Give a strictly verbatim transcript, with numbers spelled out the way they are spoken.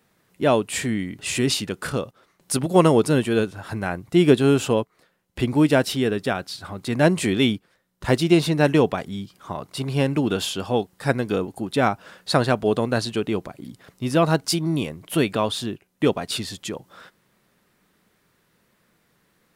要去学习的课。只不过呢，我真的觉得很难。第一个就是说，评估一家企业的价值。好，简单举例，台积电现在六百一，好，今天录的时候看那个股价上下波动，但是就六百一。你知道它今年最高是六百七十九。